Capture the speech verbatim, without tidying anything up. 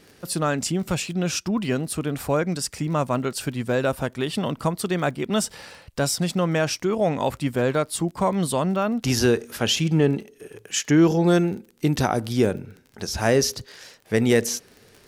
nationalen Team verschiedene Studien zu den Folgen des Klimawandels für die Wälder verglichen und kommt zu dem Ergebnis, dass nicht nur mehr Störungen auf die Wälder zukommen, sondern diese verschiedenen Störungen interagieren. Das heißt, wenn jetzt